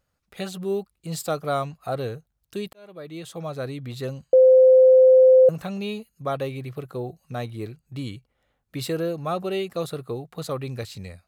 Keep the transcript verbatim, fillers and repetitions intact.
Facebook, Instagram आरो Twitter बायदि समाजारि बिजों नोंथांनि बादायगिरिफोरखौ नायगिर दि बिसोरो माबोरै गावसोरखौ फोसावदिंगासिनो।